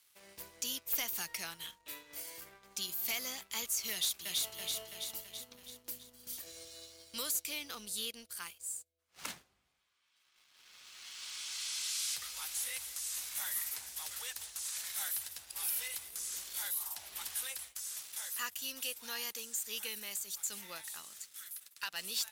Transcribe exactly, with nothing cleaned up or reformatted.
Die Pfefferkörner. Die Fälle als Hörspiel. Muskeln um jeden Preis. Hakim geht neuerdings regelmäßig zum Workout. Aber nicht